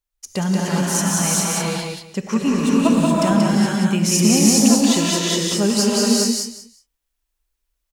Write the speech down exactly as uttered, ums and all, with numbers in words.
Done outside. The cooking was probably done in these small structures close.